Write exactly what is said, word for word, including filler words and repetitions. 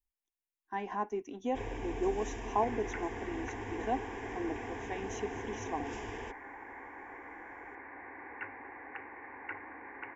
Hy hat dit jier de Joast Halbertsmapriis krige fan de provinsje Fryslân.